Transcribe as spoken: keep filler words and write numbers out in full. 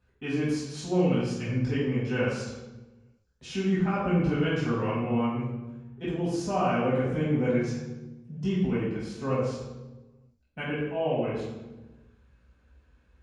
is its slowness in taking a jest. Should you happen to venture on one, it will sigh like a thing that is deeply distressed, and it always